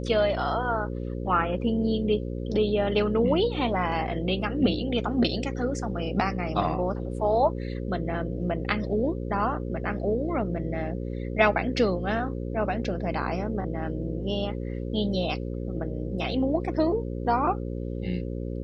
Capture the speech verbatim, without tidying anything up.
chơi ở ngoài thiên nhiên đi, đi uh, leo núi hay là đi ngắm biển, đi tắm biển các thứ, xong rồi ba ngày mình ờ. vô thành phố, mình uh, mình ăn uống đó, mình ăn uống rồi mình uh, ra quảng trường á, ra quảng trường thời đại á, mình uh, nghe nghe nhạc, rồi mình nhảy múa các thứ đó. Ừ.